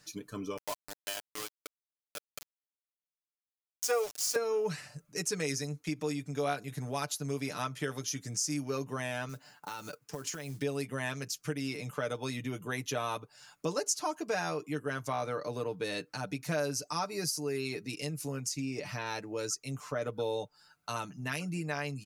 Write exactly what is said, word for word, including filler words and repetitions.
it comes off. So, so it's amazing. People, you can go out and you can watch the movie on PureFlix. You can see Will Graham um, portraying Billy Graham. It's pretty incredible. You do a great job. But let's talk about your grandfather a little bit, uh, because obviously the influence he had was incredible. Um, ninety-nine